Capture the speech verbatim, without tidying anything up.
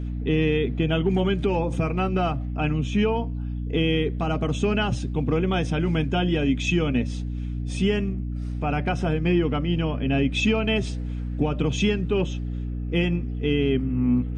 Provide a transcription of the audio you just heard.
eh, que en algún momento Fernanda anunció eh, para personas con problemas de salud mental y adicciones. cien para casas de medio camino en adicciones, cuatrocientos en... Eh,